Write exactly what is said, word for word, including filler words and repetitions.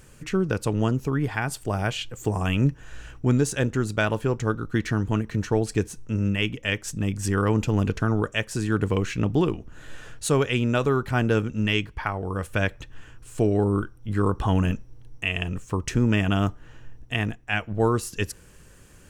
That's a one three has flash, flying. When this enters the battlefield, target creature and opponent controls gets neg X, neg zero until end of turn, where X is your devotion of blue. So another kind of neg power effect for your opponent, and for two mana, and at worst it's